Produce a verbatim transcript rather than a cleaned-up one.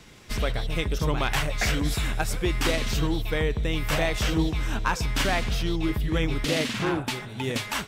Like I can't control my actions. I spit that truth, everything factual. I subtract you if you ain't with that crew. Yeah.